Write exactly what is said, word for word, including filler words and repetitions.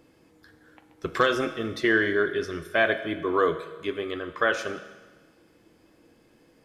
The present interior is emphatically Baroque, giving an impression